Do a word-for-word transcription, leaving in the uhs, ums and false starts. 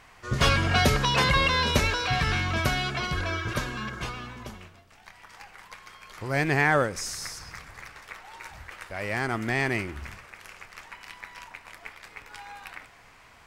Glenn Harris, Diana Manning.